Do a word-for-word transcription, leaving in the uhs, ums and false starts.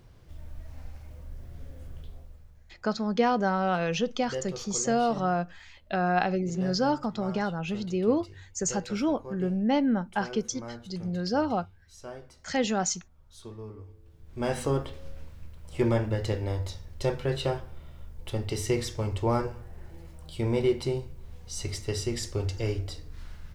Quand on regarde un, heu, jeu de cartes Datos qui sort, Collection. heu heu, avec des dinosaures, quand on regarde eleven un jeu twenty vidéo, twenty. ce sera Date of toujours le recording même twelve archétype March de twenty twenty. dinosaure, Site très Jurassic Sololo. Method human bedded net. Temperature twenty-six point one. Humidity sixty-six point eight.